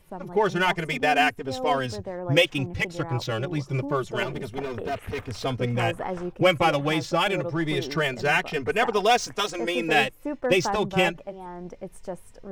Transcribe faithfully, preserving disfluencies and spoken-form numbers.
Some, of like, course, they're not going to be that active as far as like, making picks are concerned, at least in the first round, because we know that that pick is something because, that went by the wayside in a previous transaction. But nevertheless, it doesn't mean that they still can't. And it's just